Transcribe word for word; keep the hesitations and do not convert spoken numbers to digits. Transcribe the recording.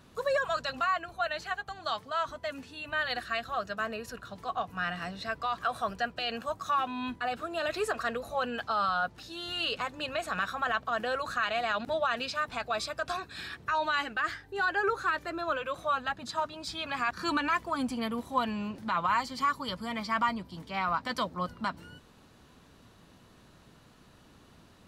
ก็ไม่ยอมออกจากบ้านทุกคนนะชาก็ต้องหลอกล่อเขาเต็มที่มากเลยนะคะเขาออกจากบ้านในที่สุดเขาก็ออกมานะคะชาก็เอาของจำเป็นพวกคอมอะไรพวกนี้แล้วที่สำคัญทุกคนเอ่อพี่แอดมินไม่สามารถเข้ามารับออเดอร์ลูกค้าได้แล้วเมื่อวานที่ชาแพ็คไว้ชาก็ต้องเอามาเห็นปะมีออเดอร์ลูกค้าเต็มไปหมดเลยทุกคนรับผิดชอบยิ่งชีพนะคะคือมันน่ากลัวจริงๆนะทุกคนแบบว่าชาคุยกับเพื่อนในชาบ้านอยู่กิ่งแก้วอะกระจกรถแบบ